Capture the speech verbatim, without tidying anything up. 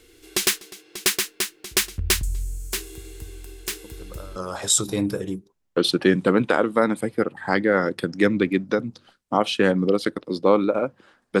آه، حصتين تقريبا. حصتين. طب انت عارف بقى، انا فاكر حاجه كانت جامده جدا، معرفش هي المدرسه كانت قصدها ولا لا،